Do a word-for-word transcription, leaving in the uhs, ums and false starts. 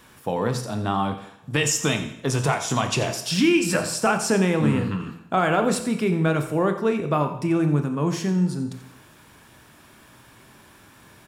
forest, and now this thing is attached to my chest. Jesus, that's an alien. Mm-hmm. All right, I was speaking metaphorically about dealing with emotions and...